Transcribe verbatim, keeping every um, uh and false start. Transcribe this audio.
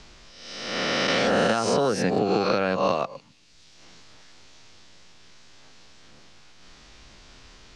いや、そうですね、高校からやっぱ